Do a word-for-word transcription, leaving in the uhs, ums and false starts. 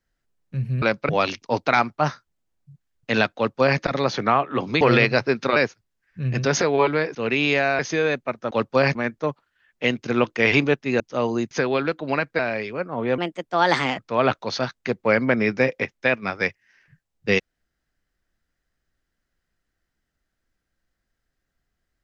Ujú. la empre- o, al- o trampa en la cual pueden estar relacionados los mismos Claro. colegas dentro de eso. Ujú. Entonces se vuelve teoría, especie de departamento, cual puede momento entre lo que es investigación, audit, se vuelve como una especie, y bueno, obviamente todas las, todas las cosas que pueden venir de externas, de, de